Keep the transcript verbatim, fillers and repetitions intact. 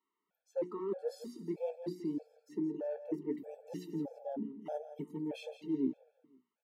Psychologists began to see similarities between this phenomenon and information theory.